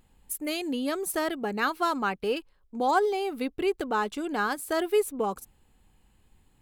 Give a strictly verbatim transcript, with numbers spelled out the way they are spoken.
સર્વિસને નિયમસર બનાવવા માટે બોલને વિપરીત બાજુના સર્વિસ બોક્સ